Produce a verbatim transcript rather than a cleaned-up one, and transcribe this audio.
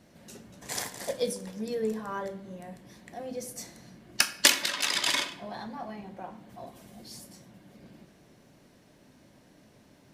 It's really hot in here. Let me just, oh wait, I'm not wearing a bra. Oh, I just.